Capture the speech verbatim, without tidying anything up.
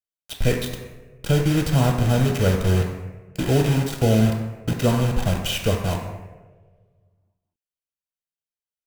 Pit, Toby retired behind the drapery. The audience formed, the drum and pipes struck up.